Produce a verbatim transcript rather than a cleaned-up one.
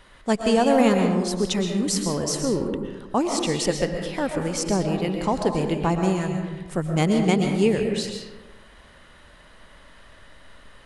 Like the other animals which are useful as food, oysters have been carefully studied and cultivated by man for many, many years.